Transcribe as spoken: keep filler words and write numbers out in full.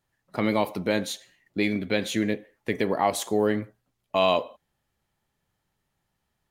coming off the bench, leading the bench unit. I think they were outscoring uh,